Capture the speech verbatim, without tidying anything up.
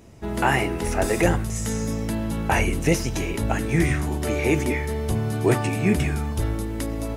I'm Father Gumps. I investigate unusual behavior. What do you do?